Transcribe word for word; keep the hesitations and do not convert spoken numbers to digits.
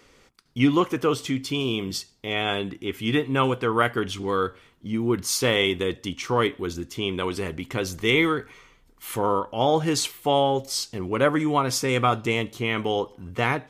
you looked at those two teams, and if you didn't know what their records were, you would say that Detroit was the team that was ahead, because they were, for all his faults and whatever you want to say about Dan Campbell, that